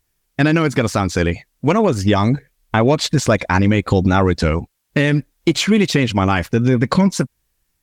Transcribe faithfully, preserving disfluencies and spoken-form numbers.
And I know it's going to sound silly. When I was young, I watched this like anime called Naruto, and it's really changed my life. The, the, the concept